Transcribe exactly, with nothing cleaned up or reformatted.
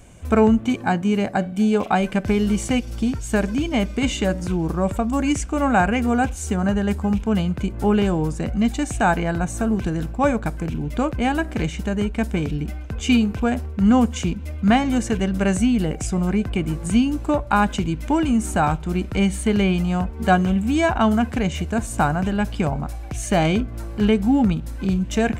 Pronti a dire addio ai capelli secchi? Sardine e pesce azzurro favoriscono la regolazione delle componenti oleose necessarie alla salute del cuoio capelluto e alla crescita dei capelli. cinque. Noci. Meglio se del Brasile, sono ricche di zinco, acidi poliinsaturi e selenio, danno il via a una crescita sana della chioma. sei. Legumi. In cerca